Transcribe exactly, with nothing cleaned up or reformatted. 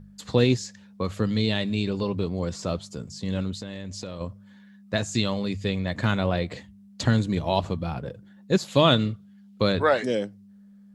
place, but for me, I need a little bit more substance. You know what I'm saying? So that's the only thing that kind of like turns me off about it. It's fun, but right. Yeah.